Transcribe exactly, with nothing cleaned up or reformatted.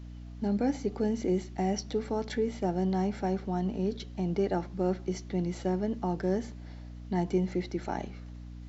Number sequence is S two four three seven nine five one H and date of birth is twenty-seven August nineteen fifty-five.